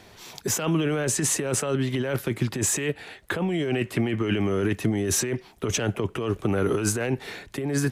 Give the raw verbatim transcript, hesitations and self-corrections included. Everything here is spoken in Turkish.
İstanbul Üniversitesi Siyasal Bilgiler Fakültesi Kamu Yönetimi Bölümü öğretim üyesi Doçent Doktor Pınar Özden, Denizli